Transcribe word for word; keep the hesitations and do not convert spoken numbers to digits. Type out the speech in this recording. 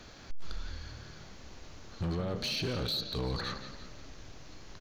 Вообще, Астор.